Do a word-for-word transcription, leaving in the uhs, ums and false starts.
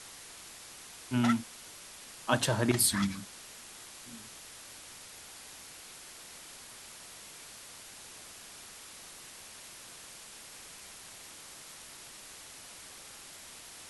हम्म। अच्छा, हरीश चंद्र।